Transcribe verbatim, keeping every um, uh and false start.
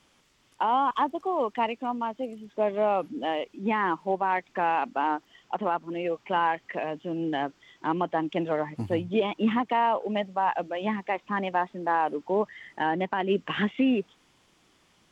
आजको कार्यक्रममा चाहिँ विशेष गरेर यहाँ होबार्टका अथवा भनौँ यो क्लार्क जुन मतदान केन्द्र रहेको छ यहाँका उम्मेदवार यहाँका स्थानीय बासिन्दाहरूको नेपाली भाषी